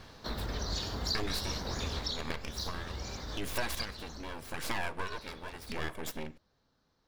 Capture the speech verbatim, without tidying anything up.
Understand what you make it fine. You first have to know for sure, well, okay, what is the author's name?